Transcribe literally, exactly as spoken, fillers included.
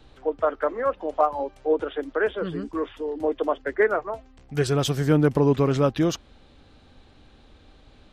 escoltar camións, como fan outras empresas, uh-huh. incluso moito máis pequenas, non? Desde a Asociación de Produtores Lácteos